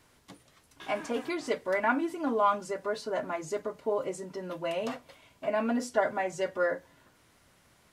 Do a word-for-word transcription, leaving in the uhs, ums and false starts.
And take your zipper, and I'm using a long zipper so that my zipper pull isn't in the way. And I'm going to start my zipper